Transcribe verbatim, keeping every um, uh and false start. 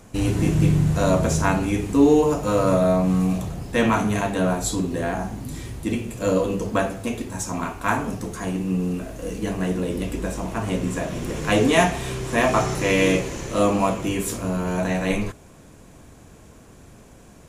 Titip uh, pesan itu um, temanya adalah Sunda. Jadi uh, untuk batiknya kita samakan, untuk kain uh, yang lain-lainnya kita samakan, hanya desain aja. Kainnya saya pakai uh, motif uh, rereng.